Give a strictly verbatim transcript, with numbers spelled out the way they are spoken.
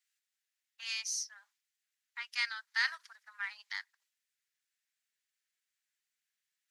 Eso. Hay que anotarlo porque imagínate.